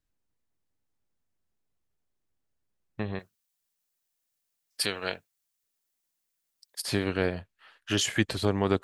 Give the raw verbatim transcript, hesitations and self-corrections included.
Mhm. C'est vrai. C'est vrai. Je suis totalement d'accord.